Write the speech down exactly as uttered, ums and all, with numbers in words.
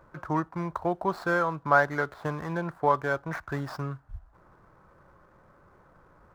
Tulpen, Krokusse und Maiglöckchen in den Vorgärten sprießen.